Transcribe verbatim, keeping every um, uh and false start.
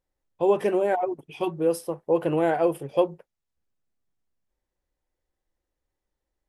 هو كان واقع قوي في الحب يا اسطى، هو كان واقع قوي في الحب.